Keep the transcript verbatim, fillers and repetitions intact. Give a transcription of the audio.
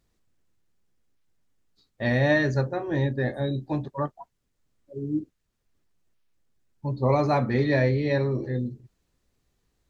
É, exatamente. É, Ele controla, controla as abelhas aí, ele, ele